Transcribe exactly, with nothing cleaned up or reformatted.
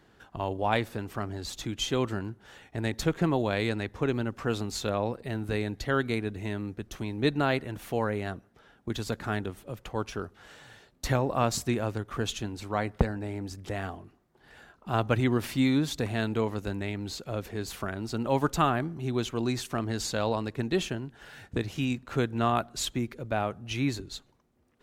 uh, wife and from his two children. And they took him away, and they put him in a prison cell, and they interrogated him between midnight and four a.m., which is a kind of, of torture. Tell us the other Christians, write their names down. Uh, but he refused to hand over the names of his friends, and over time he was released from his cell on the condition that he could not speak about Jesus.